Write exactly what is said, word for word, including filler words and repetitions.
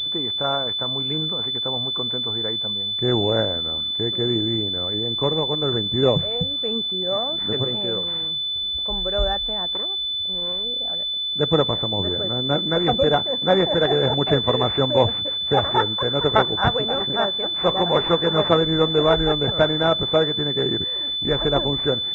Y está, está muy lindo, así que estamos muy contentos de ir ahí también. Qué bueno, qué, qué divino. ¿Y en Córdoba cuándo? El veintidós. El veintidós. El veintidós. En, con Broda Teatro. Eh, ahora, Después lo pasamos Después. bien. Na, nadie espera nadie espera que des mucha información vos, fehaciente, no te preocupes. Ah, bueno, gracias. Sos como yo que no sabe ni dónde va, ni dónde está, ni nada, pero sabe que tiene que ir y hace la función.